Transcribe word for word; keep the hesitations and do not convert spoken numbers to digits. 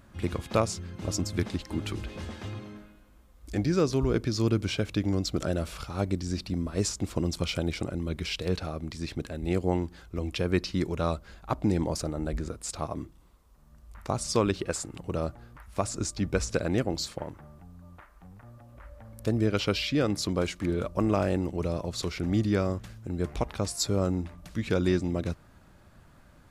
Blick auf das, was uns wirklich gut tut. In dieser Solo-Episode beschäftigen wir uns mit einer Frage, die sich die meisten von uns wahrscheinlich schon einmal gestellt haben, die sich mit Ernährung, Longevity oder Abnehmen auseinandergesetzt haben. Was soll ich essen oder was ist die beste Ernährungsform? Wenn wir recherchieren, zum Beispiel online oder auf Social Media, wenn wir Podcasts hören, Bücher lesen, Magazine,